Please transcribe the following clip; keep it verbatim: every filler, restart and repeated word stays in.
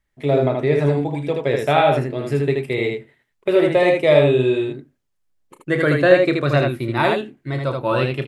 que las materias son un poquito pesadas, entonces de que, pues ahorita de que al, de que ahorita de que pues al final me tocó de que